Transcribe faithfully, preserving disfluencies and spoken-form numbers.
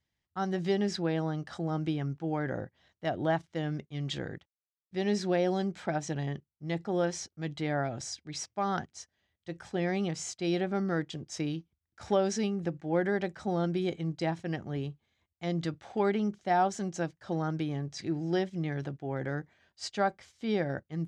on the Venezuelan-Colombian border that left them injured. Venezuelan President Nicolas Maduro's response, declaring a state of emergency, closing the border to Colombia indefinitely, and deporting thousands of Colombians who live near the border, struck fear in